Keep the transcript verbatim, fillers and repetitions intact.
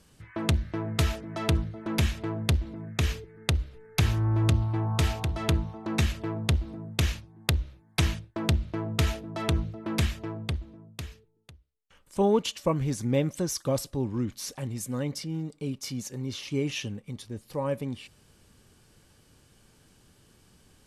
Forged from his Memphis gospel roots and his nineteen eighties initiation into the thriving